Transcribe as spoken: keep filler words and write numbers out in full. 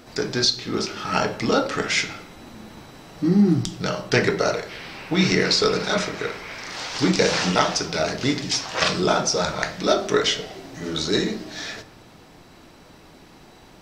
that this cures high blood pressure. Mm. Now, think about it. We here in Southern Africa, we got lots of diabetes and lots of high blood pressure, you see?